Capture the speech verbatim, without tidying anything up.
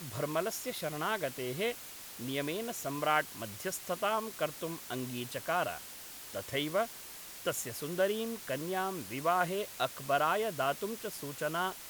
भर्मलस्य शरणागतेः नियमेन सम्राट् मध्यस्थतां कर्तुम् अङ्गीचकार, तथैव तस्य सुन्दरीं कन्यां विवाहे अक्बराय दातुं च सूचना